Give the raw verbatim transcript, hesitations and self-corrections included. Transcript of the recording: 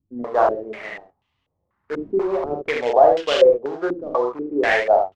निकालनी है। इसके लिए आपके मोबाइल पर एक गूगल का ओटीपी आएगा,